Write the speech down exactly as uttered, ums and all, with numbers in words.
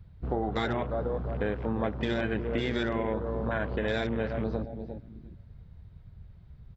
un poco caro, eh, fue un mal tiro desde el tee, pero nada, en general me, me